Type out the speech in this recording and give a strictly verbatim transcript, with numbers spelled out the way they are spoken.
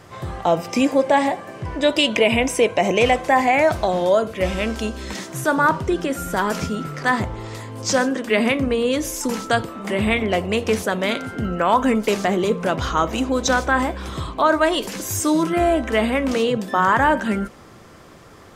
अवधि होता है जो कि ग्रहण से पहले लगता है और ग्रहण की समाप्ति के साथ ही लगता है। चंद्र ग्रहण में सूतक ग्रहण लगने के समय नौ घंटे पहले प्रभावी हो जाता है और वहीं सूर्य ग्रहण में बारह घंटे